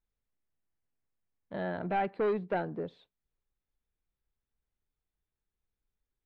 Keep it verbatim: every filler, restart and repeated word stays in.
Ee, belki o yüzdendir.